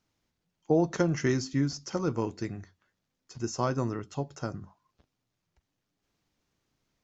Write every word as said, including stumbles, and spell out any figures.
All countries use televoting to decide on their top ten.